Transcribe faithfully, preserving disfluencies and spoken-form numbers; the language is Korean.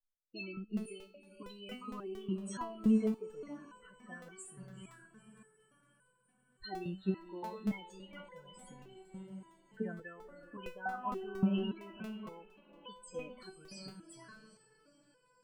이는 이제 우리의 구원이 처음 믿을 때보다 가까웠습니다. 밤이 깊고 낮이 가까웠으니 그러므로 우리가 어두움의 일을 벗고 빛에 가볼 수 있자.